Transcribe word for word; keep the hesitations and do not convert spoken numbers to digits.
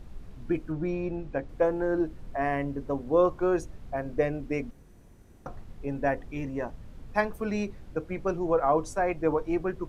between the tunnel and the workers, and then they in that area. Thankfully, the people who were outside, they were able to